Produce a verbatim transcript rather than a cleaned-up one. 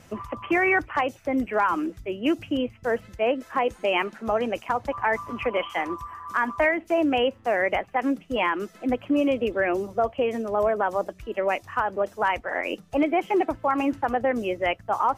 Superior Pipes and Drums, the U P's first big pipe band promoting the Celtic arts and traditions, on Thursday, May third at seven p.m. in the community room located in the lower level of the Peter White Public Library. In addition to performing some of their music, they'll also